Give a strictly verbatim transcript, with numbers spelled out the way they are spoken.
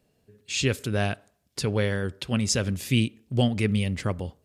shift that to where twenty-seven feet won't get me in trouble.